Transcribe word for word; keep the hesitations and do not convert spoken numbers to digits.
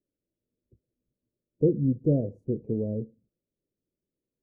Don't you dare switch away.